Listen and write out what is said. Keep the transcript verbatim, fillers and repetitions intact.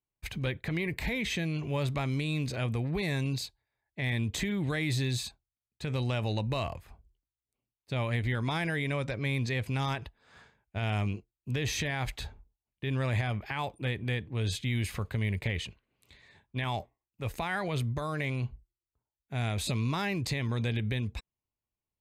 but communication was by means of the winds and two raises to the level above. So if you're a miner, you know what that means. If not, um, this shaft didn't really have out that, that was used for communication. Now, the fire was burning uh, some mine timber that had been